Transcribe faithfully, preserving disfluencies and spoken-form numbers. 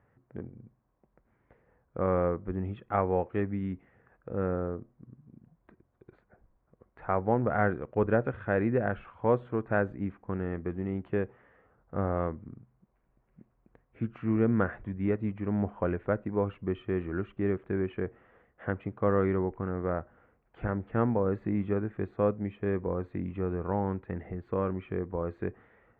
بدون هیچ عواقبی توان و قدرت خرید اشخاص رو تضعیف کنه، بدون اینکه هیچ جور محدودیتی، هیچ جور مخالفتی باش بشه، جلوش گرفته بشه همچین کارهایی رو بکنه و کم کم باعث ایجاد فساد میشه، باعث ایجاد رانت، انحصار میشه، باعث